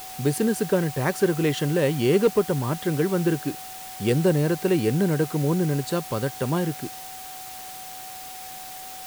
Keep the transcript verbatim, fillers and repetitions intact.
பிசினஸுக்கான tax ரெகுலேஷன்ல ஏகப்பட்ட மாற்றங்கள் வந்திருக்கு. எந்த நேரத்துல என்ன நடக்குமோன்னு நினைச்சா பதட்டமா இருக்கு.